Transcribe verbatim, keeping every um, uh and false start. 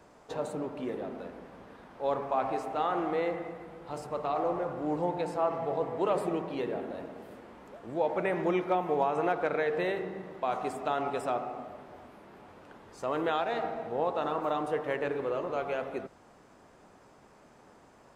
अच्छा सलूक किया जाता है। और पाकिस्तान में हस्पतालों में बूढ़ों के साथ बहुत बुरा सलूक किया जाता है। वो अपने मुल्क का मुवाजना कर रहे थे पाकिस्तान के साथ। समझ में आ रहे हैं? बहुत आराम आराम से ठहर ठहर के बता लो ताकि आपकी